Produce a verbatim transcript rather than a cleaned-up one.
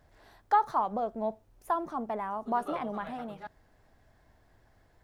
ก็ขอเบิกงบซ่อมคอมไปแล้วบอสไม่อนุมัติให้เนี่ย